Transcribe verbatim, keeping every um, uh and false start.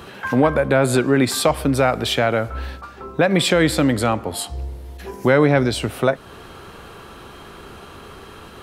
And what that does is it really softens out the shadow. Let me show you some examples. Where we have this reflect,